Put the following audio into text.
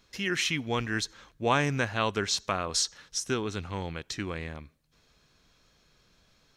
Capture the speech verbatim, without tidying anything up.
he or she wonders why in the hell their spouse still isn't home at two a.m.